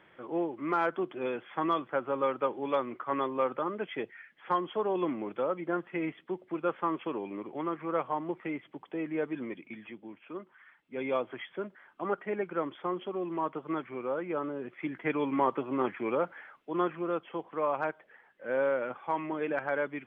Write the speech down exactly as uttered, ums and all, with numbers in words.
O mədud e, sanal fəzalarda olan kanallardandır ki, sansor olunmur da. Birdən Facebook burada sansor olunur. Ona görə hamı Facebookda eləyə bilmir ilgi qursun ya yazışsın. Amma Telegram sansor olmadığına görə, yəni filtr olmadığına görə, ona görə çox rahat e, hamı elə hərə bir